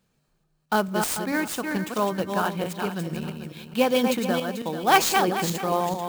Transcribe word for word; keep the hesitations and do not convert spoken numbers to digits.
of the spiritual control that God has given me, get into the fleshly control